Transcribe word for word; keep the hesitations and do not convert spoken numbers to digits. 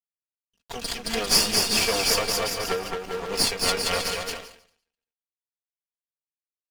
contribue ainsi aux différents cinq clubs nationaux.